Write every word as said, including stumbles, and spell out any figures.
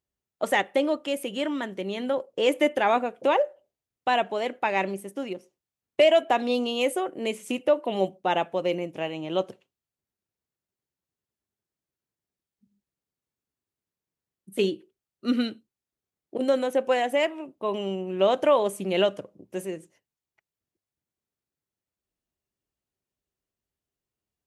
O sea, tengo que seguir manteniendo este trabajo actual para poder pagar mis estudios. Pero también en eso necesito como para poder entrar en el otro. Sí. Uh-huh. Uno no se puede hacer con lo otro o sin el otro. Entonces,